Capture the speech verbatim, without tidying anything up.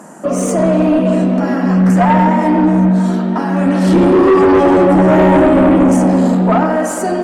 Say back then, our universe was